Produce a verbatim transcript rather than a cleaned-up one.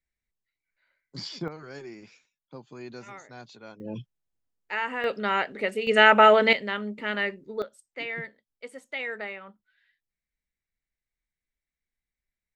Alrighty. Hopefully he doesn't right. snatch it on you. I hope not, because he's eyeballing it, and I'm kind of look staring. It's a stare down.